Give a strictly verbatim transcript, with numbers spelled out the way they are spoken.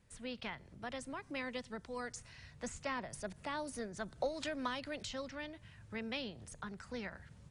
this weekend. But as Mark Meredith reports, the status of thousands of older migrant children remains unclear.